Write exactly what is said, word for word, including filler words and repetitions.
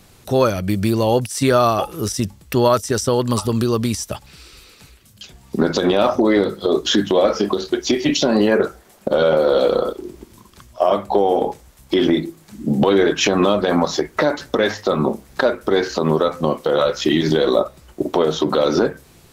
koja bi bila opcija, situacija sa odmazdom bila bi ista? Netanjahu je situacija koja je specifična jer e, ako, ili bolje rečeno, nadajmo se kad prestanu, kad prestanu ratne operacije Izraela u pojasu Gaze,